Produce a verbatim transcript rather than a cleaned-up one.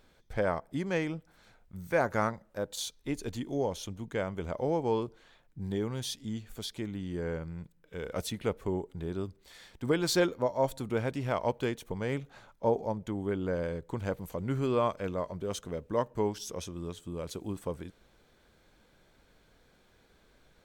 per e-mail, hver gang at et af de ord, som du gerne vil have overvåget, nævnes i forskellige øh, øh, artikler på nettet. Du vælger selv, hvor ofte du vil have de her updates på mail, og om du vil øh, kun have dem fra nyheder, eller om det også skal være blogposts osv. osv. Altså ud fra